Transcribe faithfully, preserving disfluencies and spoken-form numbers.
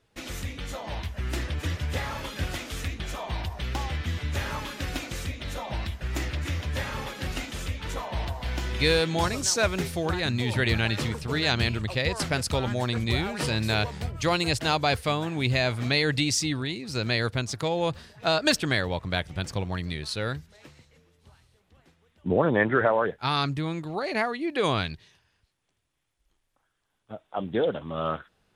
Good morning, seven forty on News Radio ninety-two point three. I'm Andrew McKay. It's Pensacola Morning News. And uh, joining us now by phone, we have Mayor D C Reeves, the mayor of Pensacola. Uh, Mister Mayor, welcome back to the Pensacola Morning News, sir. Morning, Andrew. How are you? I'm doing great. How are you doing? Uh, I'm good. I'm uh,